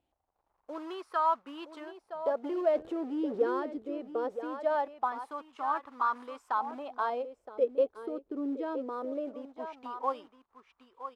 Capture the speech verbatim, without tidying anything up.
उन्नीस सौ बीस च डब्ल्यू एच ओ गी याज दे बासी हजार पंज सौ चौंठ मामले सामने आए ते इक सौ तरुंजा मामलें दी पुश्टी होई।